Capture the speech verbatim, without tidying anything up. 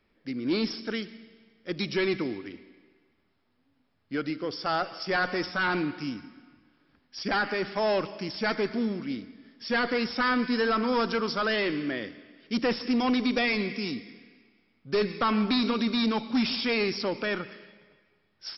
di ministri e di genitori. Io dico sa- siate santi, siate forti, siate puri, siate i santi della Nuova Gerusalemme, i testimoni viventi del bambino divino qui sceso per